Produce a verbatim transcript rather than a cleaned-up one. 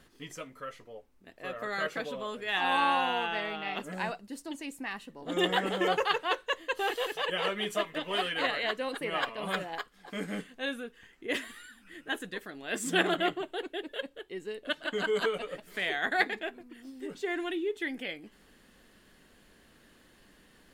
Need something crushable for, uh, for our, our crushable. crushable. Yeah. Oh, very nice. I, just don't say smashable. Yeah, I mean something completely different. Yeah, yeah. Don't say no. that. Don't say that. That is a yeah. That's a different list. Is it? Fair. Sharon, what are you drinking?